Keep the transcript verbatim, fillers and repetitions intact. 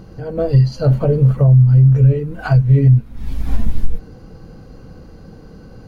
Diana is suffering from migraine again.